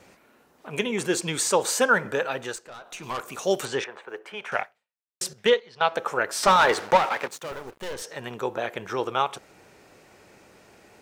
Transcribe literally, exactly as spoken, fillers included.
I'm going to use this new self-centering bit I just got to mark the hole positions for the T-track. This bit is not the correct size, but I can start it with this and then go back and drill them out.